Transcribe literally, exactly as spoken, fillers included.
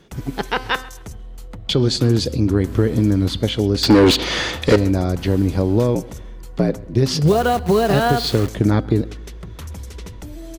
Special listeners in Great Britain and the special listeners in uh, Germany, hello. But this what up, what episode up? could not be